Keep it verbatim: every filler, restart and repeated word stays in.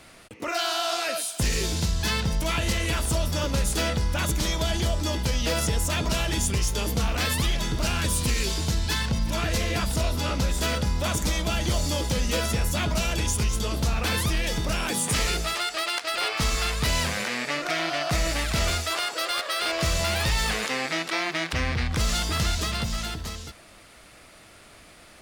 Прости, в твоей осознанности тоскливо ёбнутые все собрались лишь на старости. Прости, в твоей осознанности тоскливо ёбнутые все собрались лишь на старости. Прости.